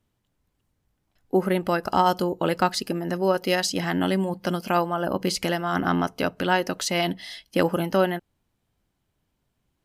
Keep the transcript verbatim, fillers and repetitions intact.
Uhrin poika Aatu oli kaksikymmentävuotias ja hän oli muuttanut Raumalle opiskelemaan ammattioppilaitokseen ja uhrin toinen